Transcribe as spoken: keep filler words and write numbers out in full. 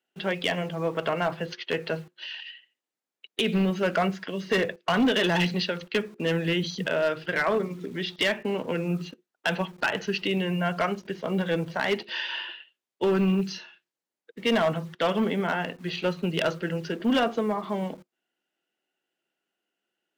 total gern und habe aber dann auch festgestellt, dass eben nur so eine ganz große andere Leidenschaft gibt, nämlich äh, Frauen zu bestärken und einfach beizustehen in einer ganz besonderen Zeit. Und genau, und habe darum immer beschlossen, die Ausbildung zur Doula zu machen.